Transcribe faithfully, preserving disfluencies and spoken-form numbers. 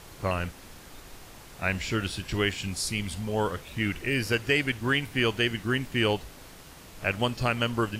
time. I'm sure the situation seems more acute. Is that David Greenfield? David Greenfield, at one time member of the